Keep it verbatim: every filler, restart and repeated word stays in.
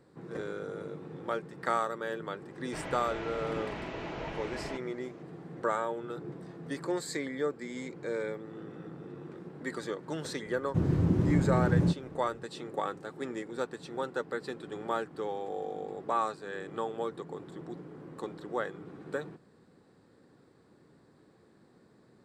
eh, malti caramel, malti crystal, cose simili, brown. Vi consiglio di ehm, vi consiglio, consigliano di usare cinquanta cinquanta, quindi usate il cinquanta per cento di un malto base non molto contribu contribuente